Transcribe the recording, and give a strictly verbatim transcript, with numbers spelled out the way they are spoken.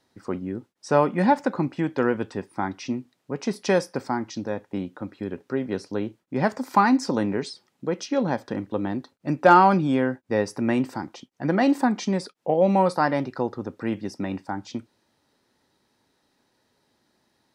for u. So you have the compute derivative function, which is just the function that we computed previously. You have the find cylinders, which you'll have to implement. And down here, there's the main function. And the main function is almost identical to the previous main function.